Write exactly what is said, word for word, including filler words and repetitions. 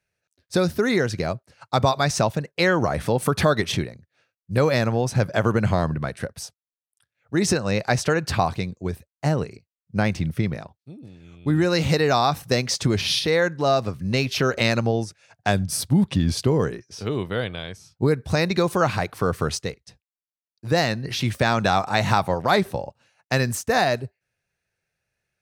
So three years ago, I bought myself an air rifle for target shooting. No animals have ever been harmed in my trips. Recently, I started talking with Ellie, nineteen female. Mm. We really hit it off thanks to a shared love of nature, animals, and spooky stories. Ooh, very nice. We had planned to go for a hike for a first date. Then she found out I have a rifle, and instead,